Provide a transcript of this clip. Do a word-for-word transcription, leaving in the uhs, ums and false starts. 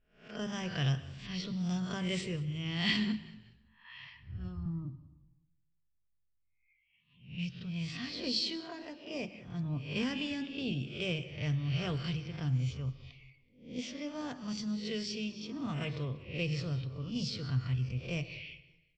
がないから最初の難関ですよね。うん、えっとね、最初いっしゅうかんだけ、あの、エアビーアンドビー で、あの、部屋を借りてたんですよ。で、それは街の中心地の割と便利そうなところにいっしゅうかん借りてて、